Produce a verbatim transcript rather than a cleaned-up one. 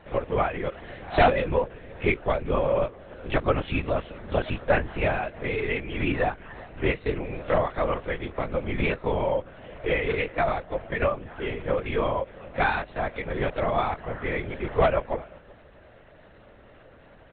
portuario. Sabemos que cuando yo conocí dos, dos instancias de, de mi vida de ser un trabajador feliz, cuando mi viejo eh, estaba con Perón, que no dio casa, que no dio trabajo, que dignificó a los compañeros.